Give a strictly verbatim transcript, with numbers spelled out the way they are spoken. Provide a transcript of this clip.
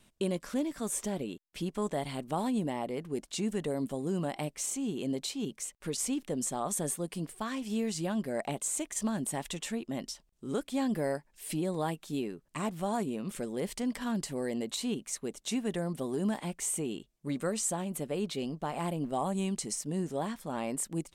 In a clinical study, people that had volume added with Juvederm Voluma X C in the cheeks perceived themselves as looking five years younger at six months after treatment. Look younger, feel like you. Add volume for lift and contour in the cheeks with Juvederm Voluma X C. Reverse signs of aging by adding volume to smooth laugh lines with